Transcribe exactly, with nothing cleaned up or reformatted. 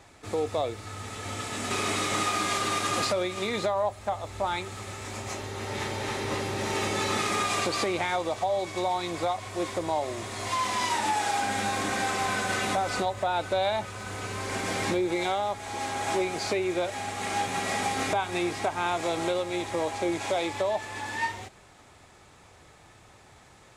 or both. So we can use our off-cutter flank to see how the hog lines up with the mould. That's not bad there. Moving up, we can see that that needs to have a millimetre or two shaved off.